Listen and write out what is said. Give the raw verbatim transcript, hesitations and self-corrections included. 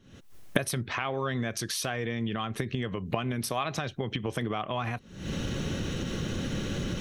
That's empowering. That's exciting. You know, I'm thinking of abundance. A lot of times when people think about, oh, I have